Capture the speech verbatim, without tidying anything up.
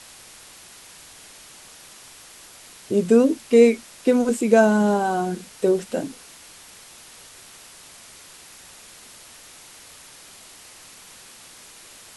¿Y tú? ¿Qué, qué música te gusta?